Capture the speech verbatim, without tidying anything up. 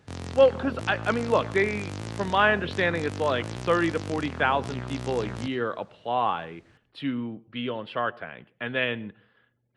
Well, because, I, I mean, look, they, from my understanding, it's like thirty to forty thousand people a year apply to be on Shark Tank. And then